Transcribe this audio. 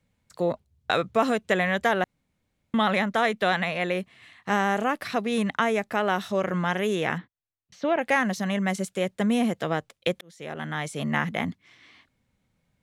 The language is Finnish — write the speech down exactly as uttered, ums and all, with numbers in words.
kun pahoittelen jo tällä somalian taitoani, eli Rakhavin Ajakala Hormaria. Suora käännös on ilmeisesti, että miehet ovat etusijalla naisiin nähden.